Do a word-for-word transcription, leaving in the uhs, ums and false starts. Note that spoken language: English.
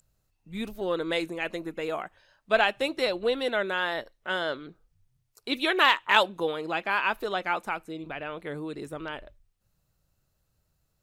beautiful and amazing. I think that they are. But I think that women are not, um, if you're not outgoing, like I, I feel like I'll talk to anybody. I don't care who it is. I'm not